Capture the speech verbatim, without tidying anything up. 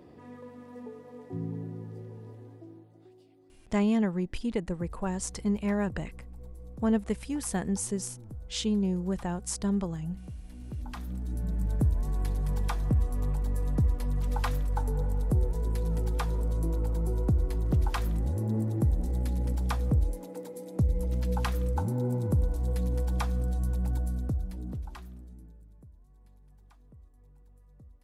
Diana repeated the request in Arabic, one of the few sentences she knew without stumbling.